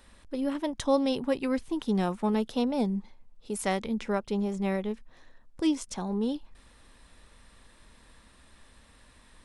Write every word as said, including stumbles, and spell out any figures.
"But you haven't told me what you were thinking of when I came in," he said, interrupting his narrative. "Please tell me."